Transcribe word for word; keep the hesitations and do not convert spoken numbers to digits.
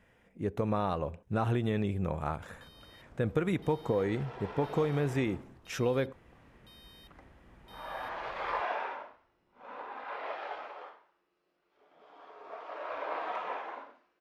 Je to málo na hlinených nohách. Ten prvý pokoj je pokoj medzi človekom.